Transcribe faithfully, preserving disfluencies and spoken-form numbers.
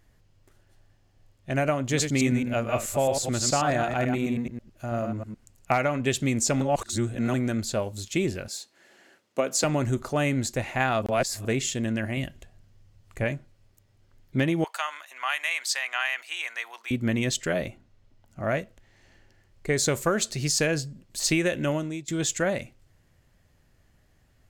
And I don't just mean a, a false Messiah. I mean, um, I don't just mean someone calling themselves Jesus, but someone who claims to have salvation in their hand. Okay? Many will come in my name, saying, I am he, and they will lead many astray. All right? Okay, so first he says, see that no one leads you astray.